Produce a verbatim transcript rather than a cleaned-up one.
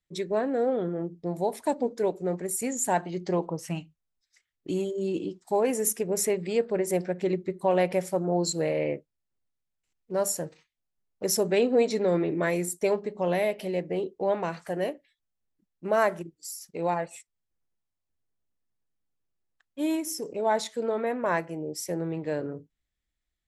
Digo, ah, não, não, não vou ficar com troco, não preciso, sabe, de troco, assim. E, e coisas que você via, por exemplo, aquele picolé que é famoso, é... Nossa, eu sou bem ruim de nome, mas tem um picolé que ele é bem... Uma marca, né? Magnus, eu acho. Isso, eu acho que o nome é Magnus, se eu não me engano.